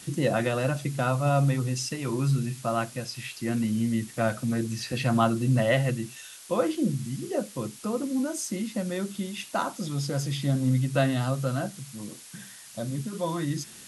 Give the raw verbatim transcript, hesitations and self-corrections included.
E a galera ficava meio receoso de falar que assistia anime, ficava com medo de ser chamado de nerd. Hoje em dia, pô, todo mundo assiste, é meio que status você assistir anime que tá em alta, né? Tipo, é muito bom isso.